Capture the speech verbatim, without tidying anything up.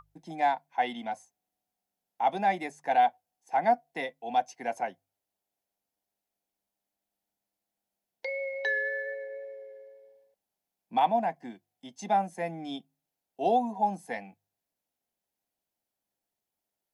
気が入ります。危ないですから下がってお待ちください。まもなくいちばん線に奥羽本線、